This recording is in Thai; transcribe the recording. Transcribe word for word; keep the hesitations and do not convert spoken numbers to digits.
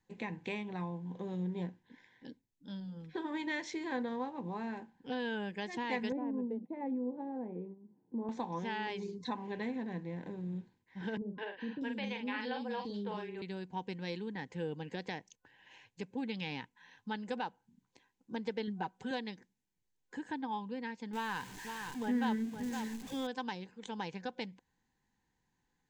กลั่นแกล้งเราเออเนี่ยอืมไม่น่าเชื่อเนอะว่าแบบว่าเออก็เพื่อนใช่กันไม่มีก็ใช่มันเป็นแค่อายุเท่าไหร่เองมสองเอใช่ งยังทำกันได้ขนาดเนี้ยเออ มันเป็นมันเป็นอย่างนั้นแล้วแล้วโดยโดยโดยพอเป็นวัยรุ่นอ่ะเธอมันก็จะจะพูดยังไงอ่ะมันก็แบบมันจะเป็นแบบเพื่อนเนี่ยคือขนองด้วยนะฉันว่าเหมืออืนแบบเหมือนแบบมเออสมัยสมัยฉันก็เป็น